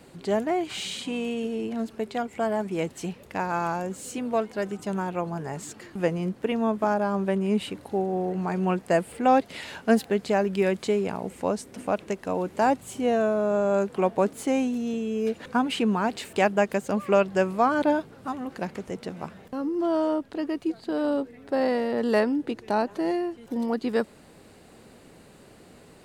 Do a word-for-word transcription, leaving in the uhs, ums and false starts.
Gele și în special floarea vieții, ca simbol tradițional românesc. Venind primăvara, am venit și cu mai multe flori, în special ghiocei au fost foarte căutați, clopoței, am și maci, chiar dacă sunt flori de vară, am lucrat câte ceva. Am uh, pregătit uh, pe lemn pictate cu motive